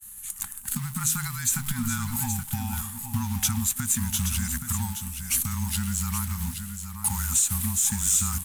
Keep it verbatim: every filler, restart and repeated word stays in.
To bi pre svega da istaknem da je ovo po mnogo čemu specifičan žiri. Prvo što je ovo žiri za nagradu koja se odnosi za